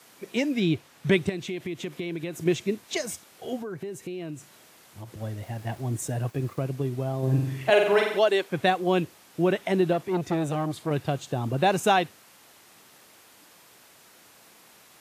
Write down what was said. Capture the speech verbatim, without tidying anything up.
in the Big Ten championship game against Michigan, just over his hands. Oh boy, they had that one set up incredibly well, and had a great what if if that one would have ended up into his arms for a touchdown. But that aside,